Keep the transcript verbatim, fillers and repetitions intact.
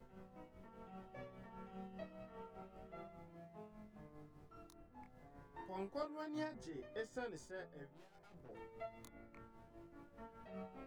Ponkwa wani agye esane se awia abo